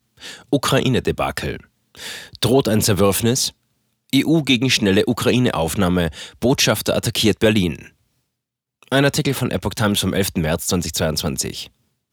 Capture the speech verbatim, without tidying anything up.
Ukraine-Debakel. Droht ein Zerwürfnis? E U gegen schnelle Ukraine-Aufnahme. Botschafter attackiert Berlin. Ein Artikel von Epoch Times vom elften März zweitausendzweiundzwanzig.